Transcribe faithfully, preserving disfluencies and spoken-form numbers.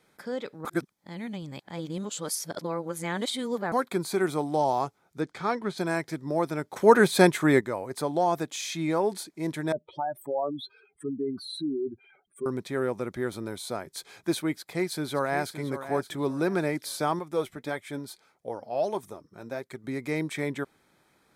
could The court considers a law that Congress enacted more than a quarter century ago. It's a law that shields internet platforms from being sued for material that appears on their sites. This week's cases are asking the court to eliminate some of those protections or all of them, and that could be a game changer.